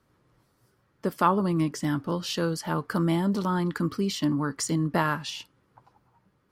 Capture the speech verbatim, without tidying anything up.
The following example shows how command line completion works in Bash.